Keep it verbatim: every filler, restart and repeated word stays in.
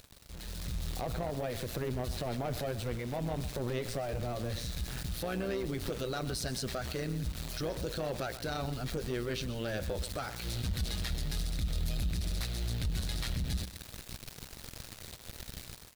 I can't wait for three months' time. My phone's ringing. My mum's probably excited about this. Finally, we put the lambda sensor back in, drop the car back down, and put the original airbox back.